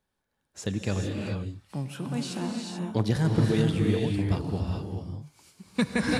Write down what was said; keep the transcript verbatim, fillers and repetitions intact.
Salut Caroline. Bonjour Richard. On dirait un peu le voyage du héros, ton parcours.